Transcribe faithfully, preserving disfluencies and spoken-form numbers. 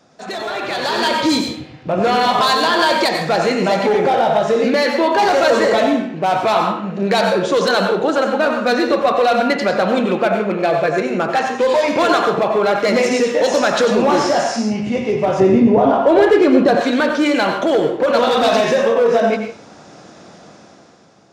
Non, Allah n'a qu'à vaseline. Mais pourquoi la vaseline? Mais pourquoi la vaseline? Papa, nga chose na cause na pourquoi vaseline to pakola net batamwindi lokabi ko nga vaseline makasi pona ko pakola tene oko macho moi ça signifie que vaseline wala au moins que muta filma qui est en cours pona ko vaseline